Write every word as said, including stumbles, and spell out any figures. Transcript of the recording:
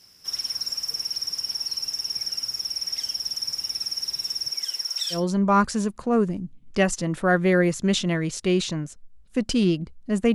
Bales and boxes of clothing, destined for our various missionary stations, fatigued as they